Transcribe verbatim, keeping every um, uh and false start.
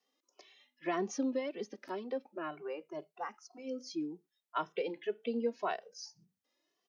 Ransomware is the kind of malware that blackmails you after encrypting your files.